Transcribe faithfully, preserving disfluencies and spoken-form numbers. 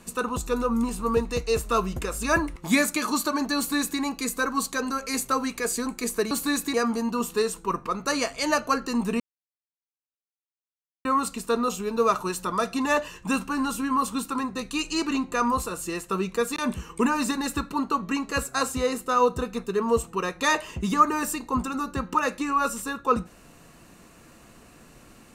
estar buscando mismamente esta ubicación. Y es que justamente ustedes tienen que estar buscando esta ubicación que estarían ustedes estarían viendo ustedes por pantalla, en la cual tendrían que estarnos subiendo bajo esta máquina. Después nos subimos justamente aquí y brincamos hacia esta ubicación. Una vez en este punto brincas hacia esta otra que tenemos por acá, y ya una vez encontrándote por aquí vas a hacer cualquier